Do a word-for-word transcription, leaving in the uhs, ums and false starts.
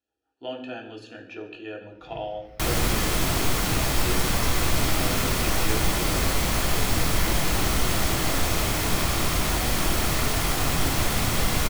Longtime listener Jokia McCall.